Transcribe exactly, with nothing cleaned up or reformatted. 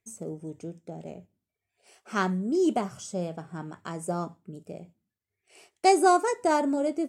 او وجود داره. هم میبخشه و هم عذاب میده. قضاوت در مورد